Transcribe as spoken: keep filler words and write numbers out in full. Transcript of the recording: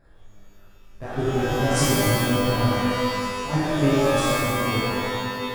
That would be a blessing.